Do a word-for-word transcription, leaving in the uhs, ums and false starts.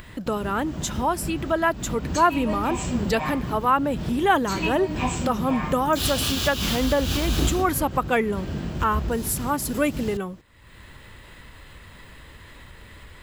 दौरान छह सीट वाला छोटका विमान जखन हवा में हिलऽ लागल तऽ हम डर सँ सीटक हैंडल के जोर सँ पकड़लहुँ आ अपन साँस रोकि लेलहुँ।